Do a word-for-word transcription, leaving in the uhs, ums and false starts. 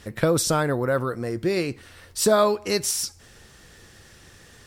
a cosign or whatever it may be. So it's